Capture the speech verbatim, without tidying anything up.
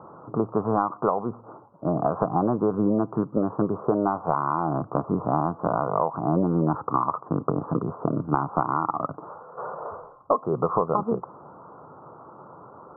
Blick, das ist auch, glaube ich, also einer der Wiener Typen ist ein bisschen nasal. Das ist also auch eine Wiener Sprachtyp, ist ein bisschen nasal. Okay, bevor wir uns jetzt...